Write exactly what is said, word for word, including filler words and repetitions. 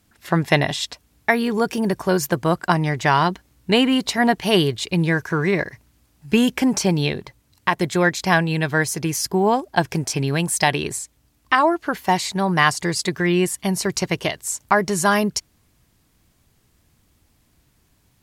from finished? Are you looking to close the book on your job? Maybe turn a page in your career? Be continued at the Georgetown University School of Continuing Studies. Our professional master's degrees and certificates are designed to